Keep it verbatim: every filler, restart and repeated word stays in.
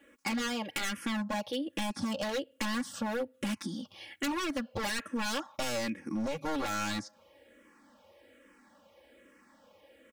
And I am Afro Becky, aka Afro Becky. And we're the Black Law and Legal Lies